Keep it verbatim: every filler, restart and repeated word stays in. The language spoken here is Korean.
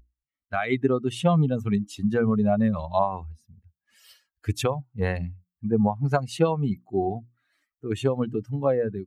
나이 들어도 시험이란 소리는 진절머리 나네요. 아, 했습니다. 그쵸? 예. 근데 뭐 항상 시험이 있고 또 시험을 또 통과해야 되고